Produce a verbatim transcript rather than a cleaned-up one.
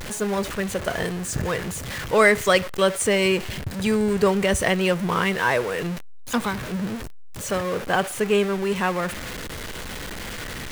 the most points at the end wins. Or if, like, let's say you don't guess any of mine, I win. Okay. Mm-hmm. So that's the game, and we have our